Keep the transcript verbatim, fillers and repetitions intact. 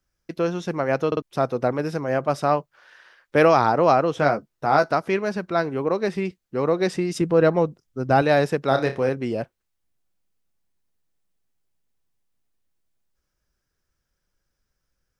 y todo eso se me había, to- o sea, totalmente se me había pasado. Pero Aro, Aro, o sea, está, está firme ese plan. Yo creo que sí, yo creo que sí, sí podríamos darle a ese plan después del billar.